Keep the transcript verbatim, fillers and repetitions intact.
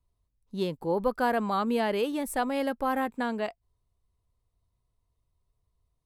என் கோபக்கார மாமியாரே என் சமையல பாராட்டுனாங்க.